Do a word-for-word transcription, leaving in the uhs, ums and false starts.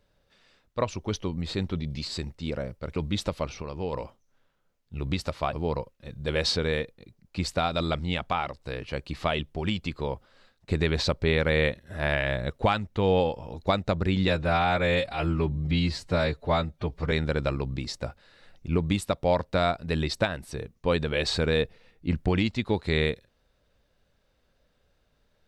Però su questo mi sento di dissentire, perché il lobbista fa il suo lavoro. Il lobbista fa il lavoro, deve essere chi sta dalla mia parte, cioè chi fa il politico, che deve sapere eh, quanto, quanta briglia dare al lobbista e quanto prendere dal lobbista. Il lobbista porta delle istanze, poi deve essere il politico che